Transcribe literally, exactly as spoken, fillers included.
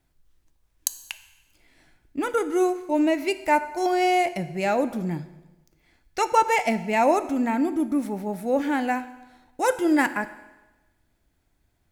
Nuɖuɖu ƒomevi kakoe eʋeawo ɖuna. Togbɔ be eʋeawo ɖuna nuɖuɖu vovovowo hã la, woɖuna